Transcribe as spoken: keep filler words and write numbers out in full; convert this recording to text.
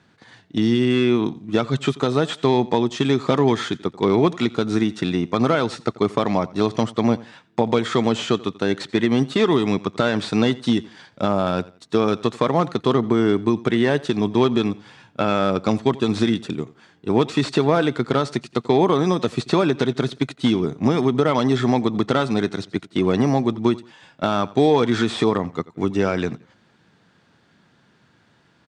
И я хочу сказать, что получили хороший такой отклик от зрителей. Понравился такой формат. Дело в том, что мы по большому счету-то экспериментируем и пытаемся найти э, тот формат, который бы был приятен, удобен, э, комфортен зрителю. И вот фестивали как раз-таки такого уровня, ну это фестивали, это ретроспективы. Мы выбираем, они же могут быть разные ретроспективы, они могут быть э, по режиссерам, как Вуди Аллен.